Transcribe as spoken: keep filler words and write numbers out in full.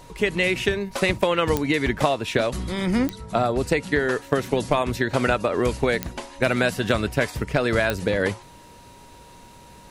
Kid Nation, same phone number we gave you to call the show. Mm-hmm. Uh, we'll take your first world problems here coming up, but real quick, got a message on the text for Kelly Raspberry.